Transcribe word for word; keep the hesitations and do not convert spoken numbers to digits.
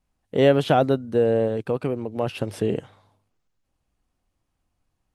ايه يا باشا عدد آه، كواكب المجموعة الشمسية؟